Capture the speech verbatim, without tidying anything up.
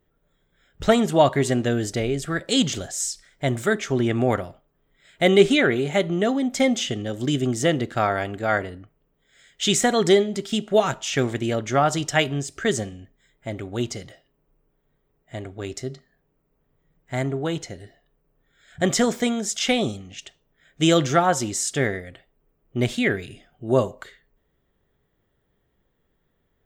Planeswalkers in those days were ageless and virtually immortal, and Nahiri had no intention of leaving Zendikar unguarded. She settled in to keep watch over the Eldrazi Titan's prison and waited. And waited. And waited. Until things changed. The Eldrazi stirred. Nahiri woke.